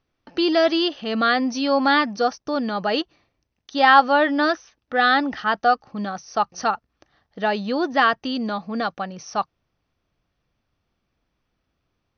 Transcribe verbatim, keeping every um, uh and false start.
Capillary haemangioma जस्तो नभई cavernous प्राणघातक हुन सक्छ र यो जाती नहुन पनि सक्छ।